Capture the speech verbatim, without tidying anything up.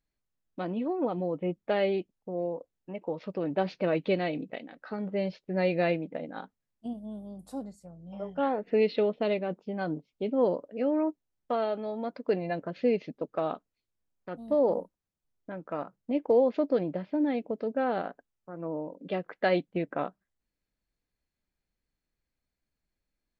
まあ日本はもう絶対、こう、猫を外に出してはいけないみたいな、完全室内外みたいなうんうんうん、そうですよね。のが推奨されがちなんですけど、ヨーロッパの、まあ特になんかスイスとかだうんうん。と、なんか猫を外に出さないことが、あの、虐待っていうか、